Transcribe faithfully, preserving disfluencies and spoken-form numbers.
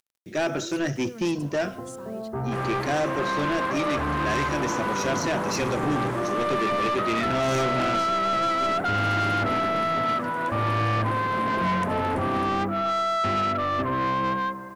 que cada persona es distinta y que cada persona tiene, la dejan desarrollarse hasta cierto punto. Por supuesto que el colegio tiene normas.